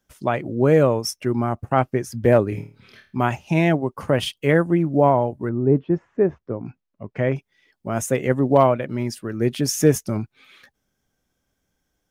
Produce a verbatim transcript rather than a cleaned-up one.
like wells through my prophet's belly. My hand will crush every wall religious system. Okay. When I say every wall, that means religious system